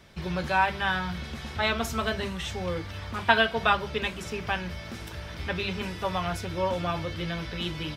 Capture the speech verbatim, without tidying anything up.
gumagana. Kaya mas maganda yung sure. Ang tagal ko bago pinag-isipan na bilhin to, mga siguro umabot din ng three days.